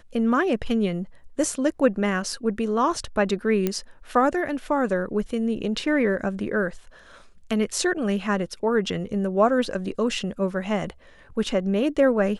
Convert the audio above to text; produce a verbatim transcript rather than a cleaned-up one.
In my opinion, this liquid mass would be lost by degrees farther and farther within the interior of the Earth, and it certainly had its origin in the waters of the ocean overhead, which had made their way